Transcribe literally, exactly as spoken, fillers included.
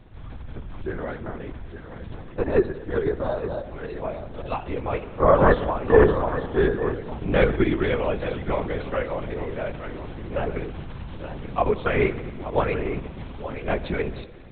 Generate money, generate money. And this is purely about this. Anyway, lucky you, mate. Right, this one, this one, this business. Nobody realised that you can't go straight on here, you know. I would say one eighty, one eighty, no two inch.